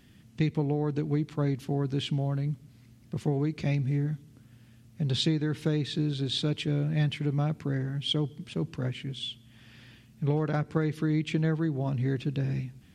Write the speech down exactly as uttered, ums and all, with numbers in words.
People, Lord, that we prayed for this morning before we came here. And to see their faces is such an answer to my prayer, so, so precious. And Lord, I pray for each and every one here today.